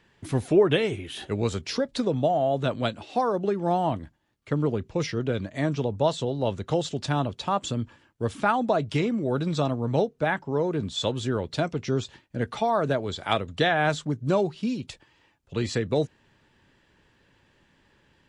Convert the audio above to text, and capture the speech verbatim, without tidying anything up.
for four days. It was a trip to the mall that went horribly wrong. Kimberly Pushard and Angela Bussell of the coastal town of Topsom were found by game wardens on a remote back road in sub-zero temperatures in a car that was out of gas with no heat. Police say both